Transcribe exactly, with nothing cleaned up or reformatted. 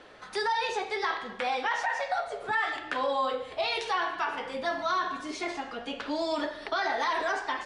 Tu dois jeter la poubelle, va chercher ton petit frère à l'école. Et tu n'as pas fait tes devoirs, puis tu cherches à côté cours. Oh là là, range ta